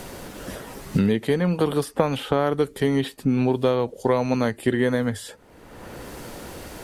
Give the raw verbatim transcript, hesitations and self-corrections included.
Мекеним Кыргызстан шаардык кеңештин мурдагы курамына кирген эмес.